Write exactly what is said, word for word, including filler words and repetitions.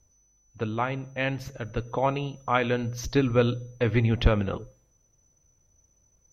The line ends at the Coney Island-Stillwell Avenue terminal.